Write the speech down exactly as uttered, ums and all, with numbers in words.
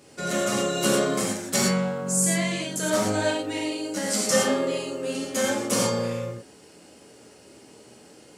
Say you don't like me, then you don't need me no more.